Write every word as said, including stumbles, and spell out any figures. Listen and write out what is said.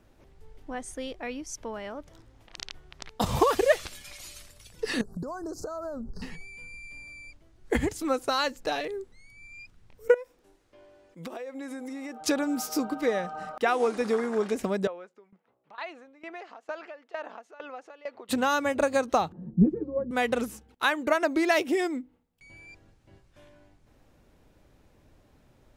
Wesley, are you spoiled? Don't disturb him. It's massage time. भाई अपनी जिंदगी के चरम सुख पे है। क्या बोलते जो भी बोलते समझ जाओ बस तुम। भाई जिंदगी में हसल कल्चर हसल वसल ये कुछ ना मैटर करता। This is what matters. I'm trying to be like him.